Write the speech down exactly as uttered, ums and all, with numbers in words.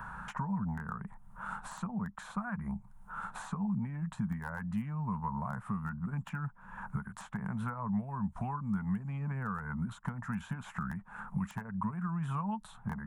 extraordinary, so exciting, so near to the ideal of a life of adventure that it stands out more important than many an era in this country's history which had greater results and